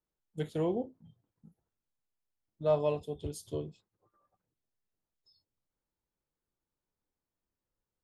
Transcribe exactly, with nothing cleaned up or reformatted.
فيكتور هوجو. لا غلط، هو تولستوي.